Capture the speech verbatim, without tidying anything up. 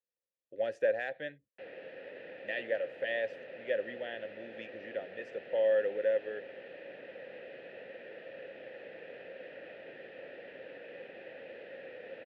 Once that happened, now you gotta fast, you gotta rewind the movie because you done missed a part or whatever.